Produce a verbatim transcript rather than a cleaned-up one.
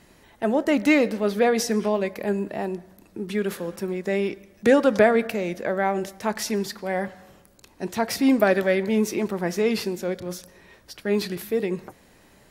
And what they did was very symbolic and, and beautiful to me. They built a barricade around Taksim Square. And Taksim, by the way, means improvisation, so it was strangely fitting.